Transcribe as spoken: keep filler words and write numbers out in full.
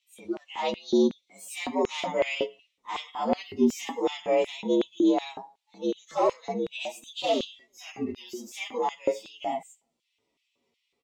Super Heidi, the Simple Library. I, I want to do Simple Libraries. I need the, uh, I need the code, I need the S D K, so I can produce some sample libraries for you guys.